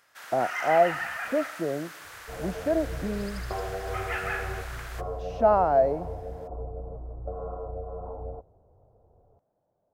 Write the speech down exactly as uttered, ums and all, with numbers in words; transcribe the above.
Uh, as Christians, we shouldn't be shy